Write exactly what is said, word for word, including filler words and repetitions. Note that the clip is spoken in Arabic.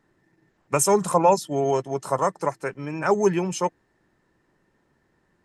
بس قلت خلاص و- واتخرجت، رحت من اول يوم شغل